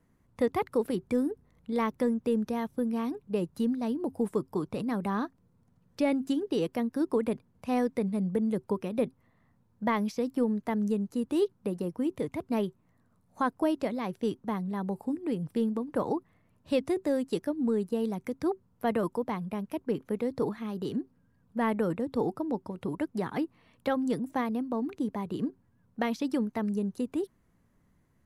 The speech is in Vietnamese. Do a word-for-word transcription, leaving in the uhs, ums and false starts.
Thử thách của vị tướng là cần tìm ra phương án để chiếm lấy một khu vực cụ thể nào đó. Trên chiến địa căn cứ của địch, theo tình hình binh lực của kẻ địch, bạn sẽ dùng tầm nhìn chi tiết để giải quyết thử thách này. Hoặc quay trở lại việc bạn là một huấn luyện viên bóng rổ. Hiệp thứ tư chỉ có mười giây là kết thúc và đội của bạn đang cách biệt với đối thủ hai điểm. Và đội đối thủ có một cầu thủ rất giỏi trong những pha ném bóng ghi ba điểm. Bạn sẽ dùng tầm nhìn chi tiết